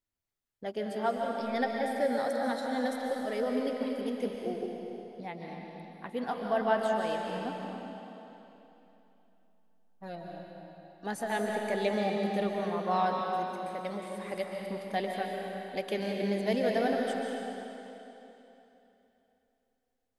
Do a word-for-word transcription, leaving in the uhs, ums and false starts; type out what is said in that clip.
لكن صحاب يعني انا بحس ان اصلا عشان الناس تكون قريبة منك محتاجين تبقوا يعني عارفين اخبار بعض شوية، فاهمة؟ آه، مثلا بتتكلموا بترغوا مع بعض، بتتكلموا في حاجات مختلفة. لكن بالنسبة لي ما دام انا بشوف